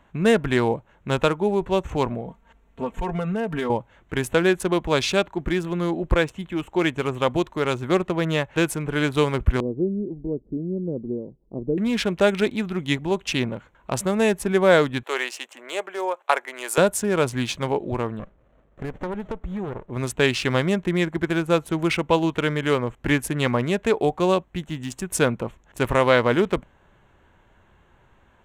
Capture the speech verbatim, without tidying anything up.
Neblio на торговую платформу. Платформа Neblio представляет собой площадку, призванную упростить и ускорить разработку и развертывание децентрализованных приложений в блокчейне Neblio, а в дальнейшем также и в других блокчейнах. Основная целевая аудитория сети Neblio – организации различного уровня. Криптовалюта Pure в настоящий момент имеет капитализацию выше полутора миллионов, при цене монеты около пятидесяти центов. Цифровая валюта